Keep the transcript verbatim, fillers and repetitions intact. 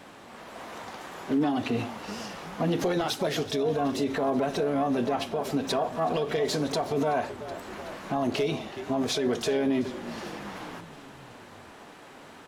Manaki. When you're putting that special tool down to your carburetor around the dashpot from the top, that locates in the top of there. Allen key. Obviously we're turning